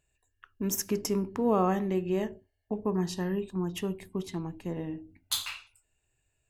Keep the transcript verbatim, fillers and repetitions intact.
Msikiti Mkuu wa Wandegea upo mashariki mwa Chuo Kikuu cha Makerere.